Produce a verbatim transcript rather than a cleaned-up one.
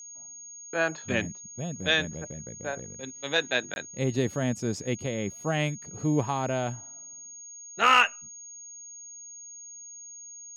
Vent. Vent. Vent. Vent. Vent. Vent. Vent. Vent. Vent. Vent. Vent. Vent. A J Francis, a k a. Frank Huhada. Not.